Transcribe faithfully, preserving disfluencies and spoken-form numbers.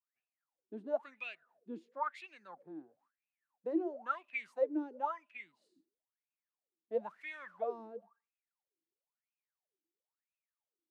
There's nothing but destruction in their path. They don't know peace. They've not known peace. And the fear of God